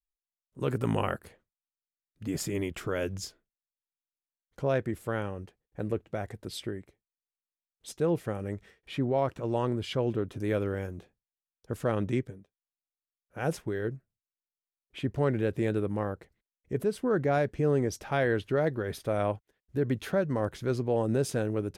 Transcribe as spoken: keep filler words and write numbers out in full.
Look at the mark. Do you see any treads? Calliope frowned and looked back at the streak. Still frowning, she walked along the shoulder to the other end. Her frown deepened. That's weird. She pointed at the end of the mark. If this were a guy peeling his tires drag race style, there'd be tread marks visible on this end where the